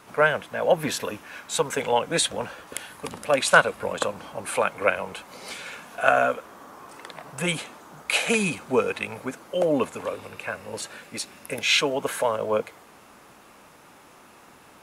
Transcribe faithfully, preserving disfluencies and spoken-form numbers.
ground. Now obviously something like this one couldn't place that upright on, on flat ground. Uh, the key wording with all of the Roman candles is ensure the firework